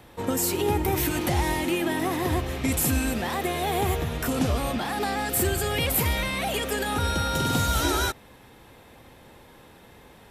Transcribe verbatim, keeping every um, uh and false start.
教えて二人はいつまでこのまま続いてゆくの。